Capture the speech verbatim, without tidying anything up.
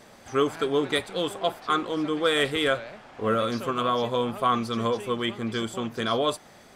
proof that will get us off and underway here. We're in front of our home fans and hopefully we can do something. I was